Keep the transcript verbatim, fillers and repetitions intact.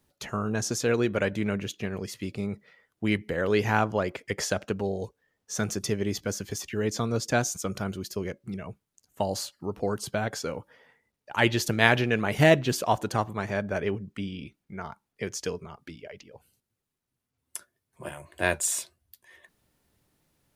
turn necessarily, but I do know, just generally speaking, we barely have like acceptable sensitivity specificity rates on those tests. And sometimes we still get, you know, false reports back. So I just imagine in my head, just off the top of my head, that it would be not, it would still not be ideal. Well, that's,